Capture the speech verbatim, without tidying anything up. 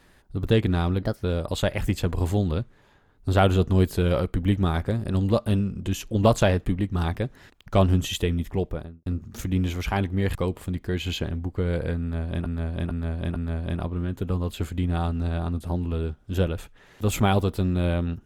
Dat betekent namelijk dat uh, als zij echt iets hebben gevonden, dan zouden ze dat nooit uh, publiek maken. En, omdat, en dus omdat zij het publiek maken, kan hun systeem niet kloppen. En, en verdienen ze waarschijnlijk meer kopen van die cursussen en boeken en, uh, en, uh, en, uh, en, uh, en abonnementen dan dat ze verdienen aan, uh, aan het handelen zelf. Dat is voor mij altijd een, um,